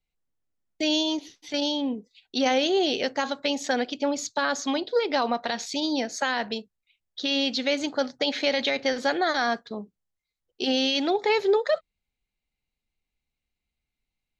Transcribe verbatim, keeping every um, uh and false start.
Sim, sim. E aí eu tava pensando aqui tem um espaço muito legal, uma pracinha, sabe? Que de vez em quando tem feira de artesanato. E não teve nunca